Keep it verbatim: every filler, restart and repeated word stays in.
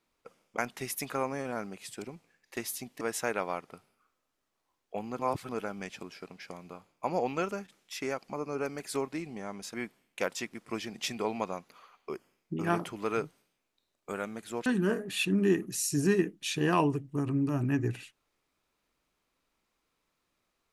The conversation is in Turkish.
Ben testing alanına yönelmek istiyorum. Testing'de vesaire vardı. Onların alfasını öğrenmeye çalışıyorum şu anda. Ama onları da şey yapmadan öğrenmek zor değil mi ya? Mesela bir gerçek bir projenin içinde olmadan ö- öyle Ya tool'ları öğrenmek zor. şöyle şimdi sizi şeye aldıklarında nedir?